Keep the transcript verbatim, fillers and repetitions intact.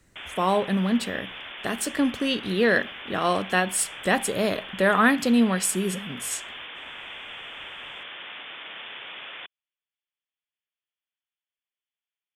fall and winter. That's a complete year, y'all. That's that's it. There aren't any more seasons.